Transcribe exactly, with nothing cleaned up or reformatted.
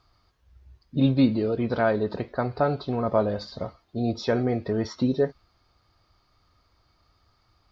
Il video ritrae le tre cantanti in una palestra, inizialmente vestite